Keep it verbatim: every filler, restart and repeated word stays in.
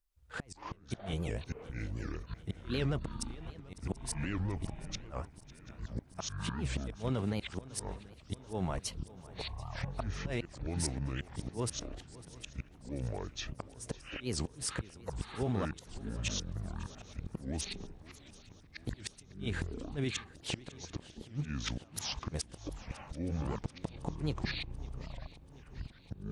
хозяин имения. Левна Филимоновна его мать. Его мать. Извольская его младшая. Евгений Хвитович. Полковник.